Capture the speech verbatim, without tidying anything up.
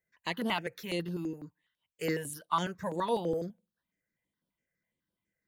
I can have a kid who is on parole